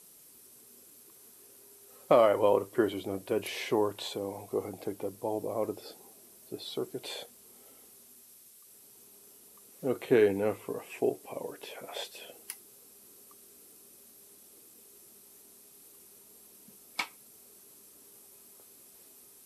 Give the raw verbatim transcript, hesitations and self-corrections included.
Alright, well, it appears there's no dead short, so I'll go ahead and take that bulb out of this, this circuit. Okay, now for a full power test.